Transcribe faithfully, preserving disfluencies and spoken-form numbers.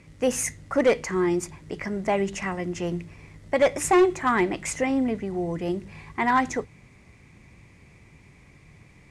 This could at times become very challenging, but at the same time extremely rewarding, and I took